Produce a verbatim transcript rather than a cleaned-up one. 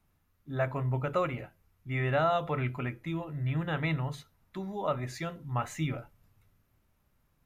La convocatoria, liderada por el colectivo Ni Una Menos, tuvo adhesión masiva.